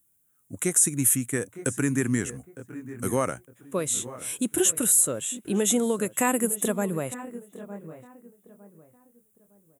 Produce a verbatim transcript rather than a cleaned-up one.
O que é que significa aprender mesmo? Agora? Pois. E para os professores, imagine logo a carga de trabalho extra.